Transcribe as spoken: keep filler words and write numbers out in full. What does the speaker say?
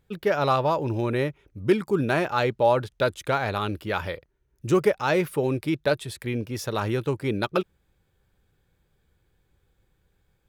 کے علاوہ انہوں نے بالکل نئے آئی پوڈ ٹچ کا اعلان کیا ہے، جو کہ آئی فون کی ٹچ اسکرین کی صلاحیتوں کی نقل